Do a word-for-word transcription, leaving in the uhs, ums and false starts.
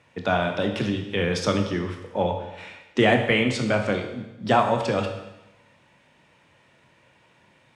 der, der ikke kan lide uh, Sonic Youth. Og det er et band, som i hvert fald, jeg ofte også